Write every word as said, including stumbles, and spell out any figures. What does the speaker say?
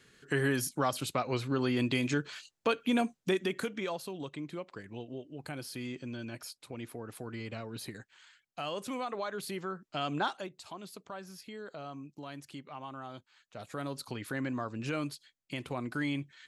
his roster spot was really in danger. But, you know, they, they could be also looking to upgrade. We'll, we'll, we'll kind of see in the next twenty-four to forty-eight hours here. Uh, let's move on to wide receiver. Um, not a ton of surprises here. Um, Lions keep Amon-Ra, Josh Reynolds, Khalif Raymond, Marvin Jones, Antoine Green.